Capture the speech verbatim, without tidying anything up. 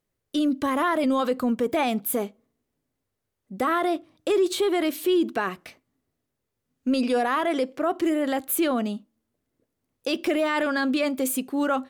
imparare nuove competenze, dare e ricevere feedback, migliorare le proprie relazioni e creare un ambiente sicuro